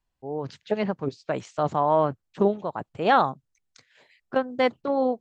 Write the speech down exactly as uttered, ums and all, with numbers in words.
집중해서 볼 수가 있어서 좋은 것 같아요. 근데 또